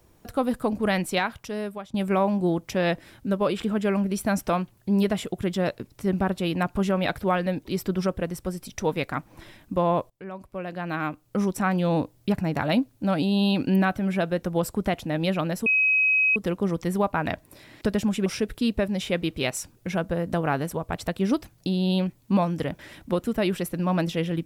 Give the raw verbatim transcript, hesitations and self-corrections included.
W dodatkowych konkurencjach, czy właśnie w longu, czy, no bo jeśli chodzi o long distance, to nie da się ukryć, że tym bardziej na poziomie aktualnym jest tu dużo predyspozycji człowieka, bo long polega na rzucaniu jak najdalej, no i na tym, żeby to było skuteczne, mierzone są tylko rzuty złapane. To też musi być szybki i pewny siebie pies, żeby dał radę złapać taki rzut i mądry, bo tutaj już jest ten moment, że jeżeli